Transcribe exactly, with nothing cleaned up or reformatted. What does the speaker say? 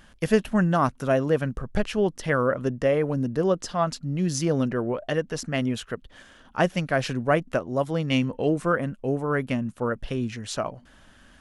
If it were not that I live in perpetual terror of the day when the dilettante New Zealander will edit this manuscript, I think I should write that lovely name over and over again for a page or so.